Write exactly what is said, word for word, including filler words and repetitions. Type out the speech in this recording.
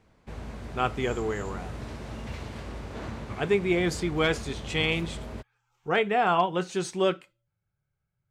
not the other way around. I think the A F C West has changed. Right now, let's just look